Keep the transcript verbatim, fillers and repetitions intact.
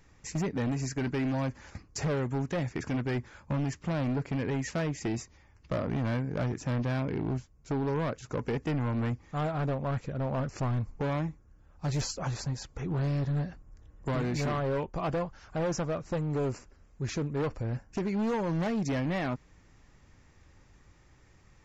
This is it then, this is going to be my terrible death. It's going to be on this plane looking at these faces. But, you know, as it turned out, it was, it was all alright, just got a bit of dinner on me. I, I don't like it, I don't like flying. Why? I just, I just think it's a bit weird, isn't it? Right, you're high up, I don't, I always have that thing of, we shouldn't be up here. Yeah, but we're all on radio now.